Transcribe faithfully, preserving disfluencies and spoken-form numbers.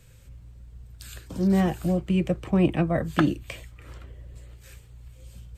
And that will be the point of our beak.